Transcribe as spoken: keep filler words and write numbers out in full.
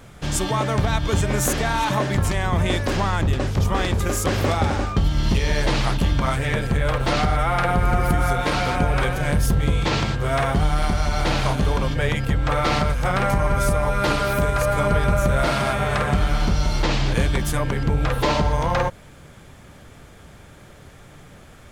So while the rappers in the sky, I'll be down here grinding, trying to survive. Yeah, I keep my head held high, refuse to let the moment pass me by. I'm gonna make it mine, promise all good things come in time, and they tell me move on.